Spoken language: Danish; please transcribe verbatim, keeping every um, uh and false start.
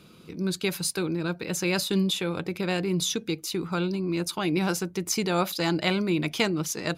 måske at forstå netop, altså jeg synes jo, og det kan være, at det er en subjektiv holdning, men jeg tror egentlig også, at det tit og ofte er en almen erkendelse, at